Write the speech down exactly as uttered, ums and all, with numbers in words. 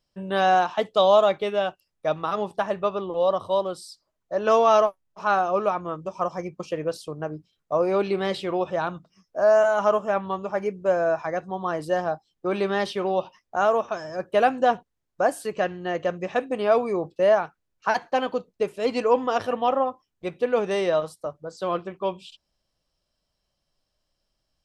كان حته ورا كده، كان معاه مفتاح الباب اللي ورا خالص، اللي هو اروح اقول له يا عم ممدوح هروح اجيب كشري بس والنبي، او يقول لي ماشي روح يا عم. آه هروح يا عم ممدوح اجيب آه، حاجات ماما عايزاها، يقول لي ماشي روح اروح الكلام ده. بس كان كان بيحبني قوي وبتاع. حتى انا كنت في عيد الام اخر مره جبت له هديه يا اسطى، بس ما قلت لكمش.